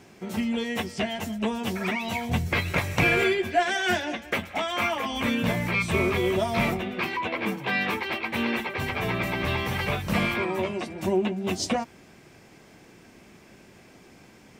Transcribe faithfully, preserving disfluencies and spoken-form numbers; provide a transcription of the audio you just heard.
He lays that was wrong. He died, oh, he left so long. Was a rolling stop.